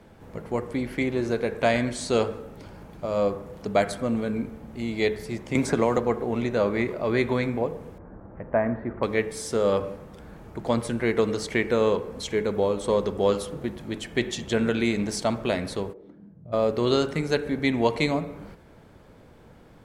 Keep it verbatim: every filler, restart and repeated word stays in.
But what we feel is that at times uh, uh, the batsman, when he gets, he thinks a lot about only the away away going ball. At times he forgets uh, to concentrate on the straighter straighter balls or the balls which, which pitch generally in the stump line. So uh, those are the things that we've been working on.